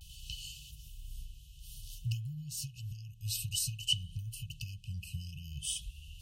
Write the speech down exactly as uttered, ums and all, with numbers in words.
The Google search bar is for searching, not for typing U R Ls.